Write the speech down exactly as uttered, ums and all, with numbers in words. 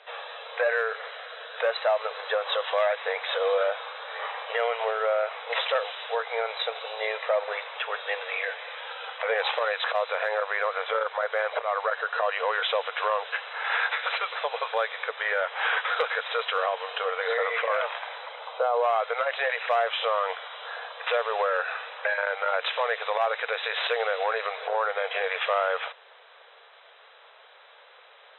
better, best album that we've done so far, I think. So, uh, you know, and we're, uh, we'll start working on something new probably towards the end of the year. I think it's funny, it's called The Hangover You Don't Deserve. My band put out a record called You Owe Yourself a Drunk. It's almost like it could be a, like a sister album to it. I think it's kind of fun. Now, uh, the nineteen eighty-five song, it's everywhere. And uh, it's funny because a lot of the kids I see singing it weren't even born in nineteen eighty-five.